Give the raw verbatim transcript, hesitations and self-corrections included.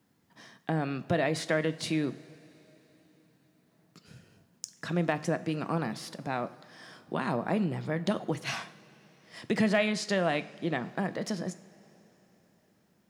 Um, but I started to, coming back to that, being honest about, wow, I never dealt with that. Because I used to, like, you know, uh, it doesn't,